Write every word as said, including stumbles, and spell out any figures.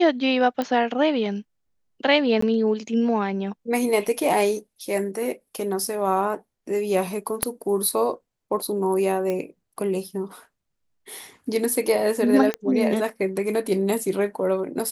yo, yo iba a pasar re bien, re bien mi último año. Imagínate que hay gente que no se va de viaje con su curso por su novia de colegio. Yo no sé qué ha de ser de la memoria de esa Imagínate. gente que no tienen así recuerdo. No